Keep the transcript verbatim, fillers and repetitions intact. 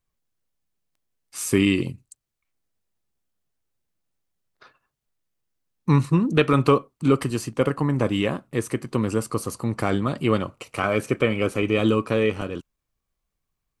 Sí. Ujú. De pronto, lo que yo sí te recomendaría es que te tomes las cosas con calma y bueno, que cada vez que te venga esa idea loca de dejar el